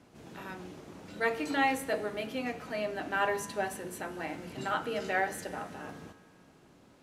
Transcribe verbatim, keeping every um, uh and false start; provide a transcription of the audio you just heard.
Um, recognize that we're making a claim that matters to us in some way, and we cannot be embarrassed about that.